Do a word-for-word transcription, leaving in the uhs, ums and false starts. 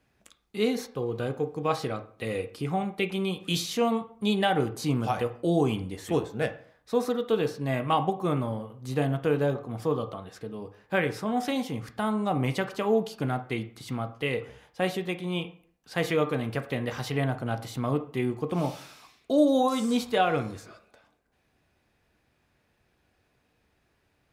エースと大黒柱って基本的に一緒になるチームって多いんですよ。はい、そうですね。そうするとですね、まあ僕の時代の東洋大学もそうだったんですけど、やはりその選手に負担がめちゃくちゃ大きくなっていってしまって、最終的に最終学年キャプテンで走れなくなってしまうっていうことも往々にしてあるんです。